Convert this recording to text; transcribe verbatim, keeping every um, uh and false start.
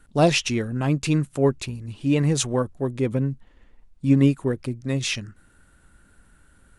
Last year, nineteen fourteen, he and his work were given unique recognition.